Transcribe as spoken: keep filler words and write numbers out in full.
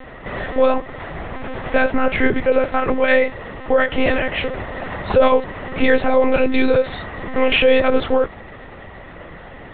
Well, that's not true because I found a way where I can actually. So, here's how I'm going to do this. I'm going to show you how this works.